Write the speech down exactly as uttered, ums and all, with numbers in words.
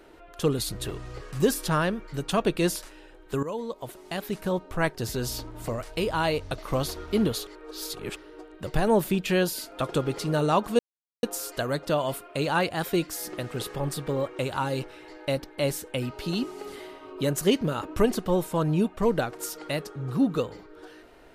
to listen to. This time, the topic is the role of ethical practices for A I across industries. The panel features Doctor Bettina Laugwitz, Director of A I Ethics and Responsible A I at S A P, Jens Redmer, Principal for New Products at Google,